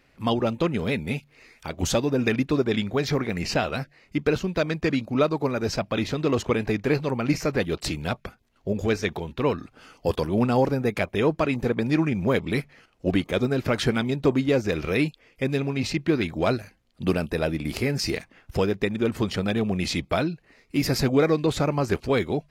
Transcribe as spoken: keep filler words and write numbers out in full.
Mauro Antonio N., acusado del delito de delincuencia organizada y presuntamente vinculado con la desaparición de los cuarenta y tres normalistas de Ayotzinapa, un juez de control otorgó una orden de cateo para intervenir un inmueble ubicado en el fraccionamiento Villas del Rey, en el municipio de Iguala. Durante la diligencia, fue detenido el funcionario municipal y se aseguraron dos armas de fuego